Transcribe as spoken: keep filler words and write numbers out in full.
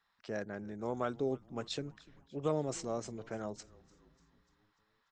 Yani hani normalde o maçın uzamaması lazımdı penaltı.